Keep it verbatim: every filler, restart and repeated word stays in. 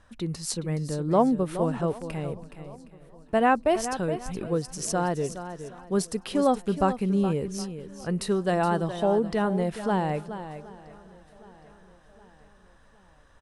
into surrender long before help came. But our best hope, it was decided, was to kill off the buccaneers until they either hauled down their flag